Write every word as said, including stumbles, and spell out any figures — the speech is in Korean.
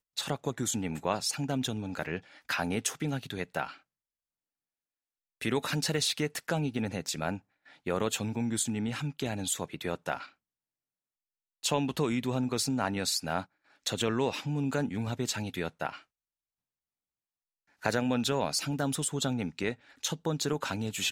철학과 교수님과 상담 전문가를 강의에 초빙하기도 했다. 비록 한 차례씩의 특강이기는 했지만 여러 전공 교수님이 함께하는 수업이 되었다. 처음부터 의도한 것은 아니었으나 저절로 학문간 융합의 장이 되었다. 가장 먼저 상담소 소장님께 첫 번째로 강의해 주실